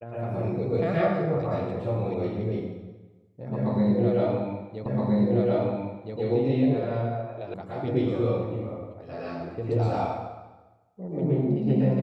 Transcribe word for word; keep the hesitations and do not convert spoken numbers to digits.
rằng là một người khác chứ không phải cho một người như mình. Nếu mà cái người lao động, nhiều người lao động, nhiều công ty là cảm thấy bình thường nhưng mà phải làm thêm giờ. Mình mình chỉ thấy